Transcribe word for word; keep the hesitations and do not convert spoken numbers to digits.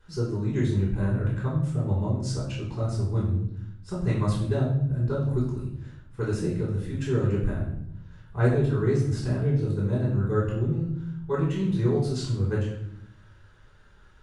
As if the leaders in Japan are to come from among such a class of women, something must be done, and done quickly, for the sake of the future of Japan, either to raise the standards of the men in regard to women, or to change the old system of education.